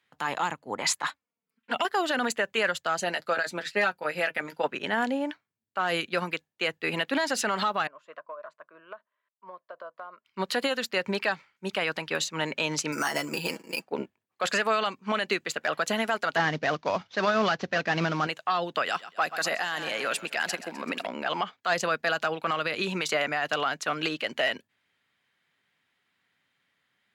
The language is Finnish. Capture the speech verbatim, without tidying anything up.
tai arkuudesta? No aika usein omistajat tiedostaa sen, että koira esimerkiksi reagoi herkemmin koviin ääniin tai johonkin tiettyihin. Et yleensä sen on havainnut siitä koirasta kyllä. Mutta, tota, mutta se tietysti, että mikä, mikä jotenkin olisi semmoinen ensimmäinen, mihin niin kun, koska se voi olla monen tyyppistä pelkoa, että sehän ei välttämättä äänipelkoa. Se voi olla, että se pelkää nimenomaan niitä autoja, vaikka se ääni ei olisi mikään sen kummemmin ongelma. Tai se voi pelätä ulkona olevia ihmisiä ja me ajatellaan, että se on liikenteen